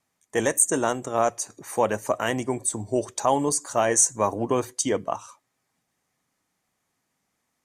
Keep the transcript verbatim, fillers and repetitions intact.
Der letzte Landrat vor der Vereinigung zum Hochtaunuskreis war Rudolf Thierbach.